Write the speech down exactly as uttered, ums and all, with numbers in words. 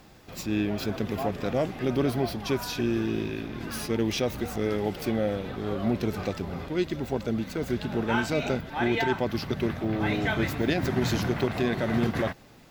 Mi se întâmplă foarte rar. Le doresc mult succes și să reușească să obțină multe rezultate bune. O echipă foarte ambițioasă, o echipă organizată, cu trei patru jucători cu, cu experiență, cu niște jucători tineri care mie îmi plac.